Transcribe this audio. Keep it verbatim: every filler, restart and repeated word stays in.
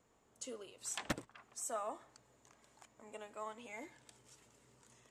two leaves. So I'm going to go in here